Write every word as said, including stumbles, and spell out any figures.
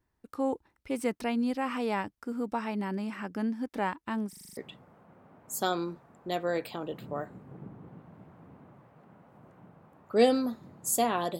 खौ फेजेत्रायनि राहाया गोहो बाहायनानै हागोन होत्रा आं Some never accounted for. Grim, sad,